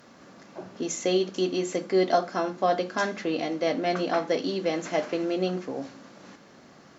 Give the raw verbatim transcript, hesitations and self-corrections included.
He said it is a good outcome for the country and that many of the events had been meaningful.